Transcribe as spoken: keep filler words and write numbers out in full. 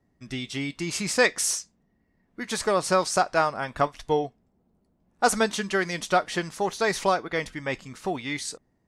D G D C six. We've just got ourselves sat down and comfortable. As I mentioned during the introduction, for today's flight we're going to be making full use